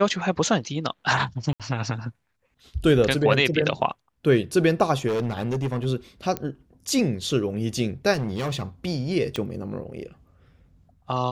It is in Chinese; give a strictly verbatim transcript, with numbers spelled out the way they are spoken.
要求还不算低呢。对的，跟国这边这边内比的话，对这边大学难的地方就是它进是容易进，但你要想毕业就没那么容易了。啊，